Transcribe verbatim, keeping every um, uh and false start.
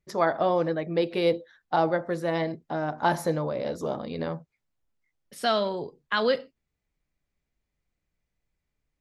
to our own and like make it uh, represent uh, us in a way as well, you know? So I would,